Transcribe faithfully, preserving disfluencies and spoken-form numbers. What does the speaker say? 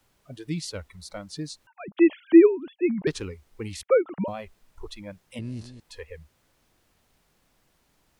Under these circumstances, I did feel the sting bitterly when he spoke of my putting an end to him.